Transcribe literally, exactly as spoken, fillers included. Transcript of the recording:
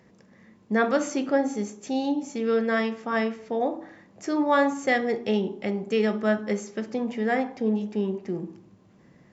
number sequence is T zero nine five four two one seven A and date of birth is fifteen July twenty twenty two